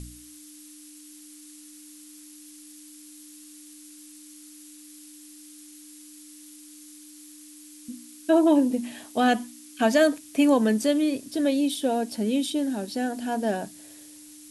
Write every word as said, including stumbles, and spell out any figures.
哦，对哇，好像听我们这么这么一说，陈奕迅好像他的